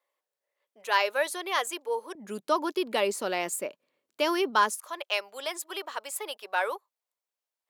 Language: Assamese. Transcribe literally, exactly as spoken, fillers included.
ড্ৰাইভাৰজনে আজি বহুত দ্ৰুত গতিত গাড়ী চলাই আছে। তেওঁ এই বাছখন এম্বুলেন্স বুলি ভাবিছে নেকি বাৰু?